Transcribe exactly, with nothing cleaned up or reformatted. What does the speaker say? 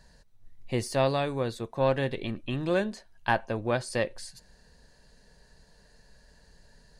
His solo was recorded in England at the Wessex.